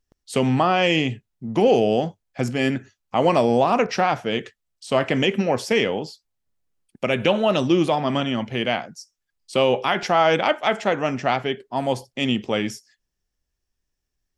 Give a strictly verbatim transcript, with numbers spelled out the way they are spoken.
So my goal has been, I want a lot of traffic so I can make more sales, but I don't want to lose all my money on paid ads. So I tried, I've, I've tried run traffic almost any place.